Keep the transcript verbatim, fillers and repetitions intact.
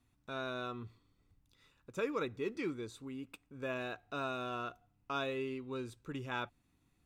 Um, I'll tell you what I did do this week that uh, I was pretty happy